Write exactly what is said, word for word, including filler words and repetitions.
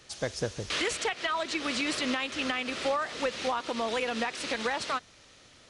specific. This technology was used in nineteen ninety-four with guacamole at a Mexican restaurant.